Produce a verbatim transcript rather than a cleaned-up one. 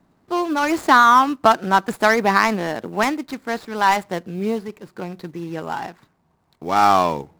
People know your sound, but not the story behind it. When did you first realize that music is going to be your life? Wow.